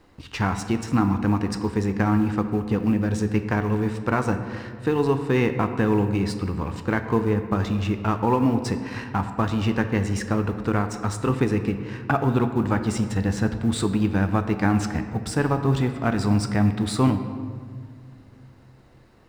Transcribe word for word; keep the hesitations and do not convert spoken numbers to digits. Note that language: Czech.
částic na Matematicko-fyzikální fakultě Univerzity Karlovy v Praze. Filozofii a teologii studoval v Krakově, Paříži a Olomouci a v Paříži také získal doktorát z astrofyziky a od roku dva tisíce deset působí ve Vatikánské observatoři v arizonském Tucsonu.